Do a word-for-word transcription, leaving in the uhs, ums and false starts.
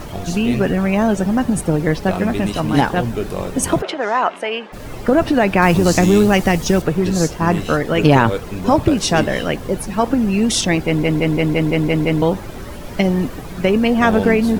Maybe, but in reality, it's like, I'm not going to steal your stuff. You're not going to steal my stuff. Just help each other out. Say, go up to that guy who's like, I really like that joke, but here's another tag for it. Like, yeah. help each other. Like, it's helping you strengthen and and and and and and and they may have a great new